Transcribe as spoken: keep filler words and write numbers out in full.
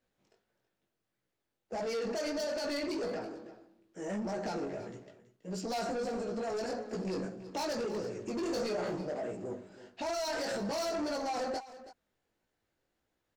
കാരണം എഴുത്തറിയുന്ന ആൾക്കാർ എഴുതിക്കട്ടാ ഏഹ് മറക്കാറില്ല വേണ്ടിയിട്ട് നബിസ്വല്ലല്ലാഹു സംബന്ധിച്ചിടത്തോളം അങ്ങനെ പറ്റില്ല. ഇബ്നു കസീർ റഹ്മത്തുള്ളാഹി പറയുന്നു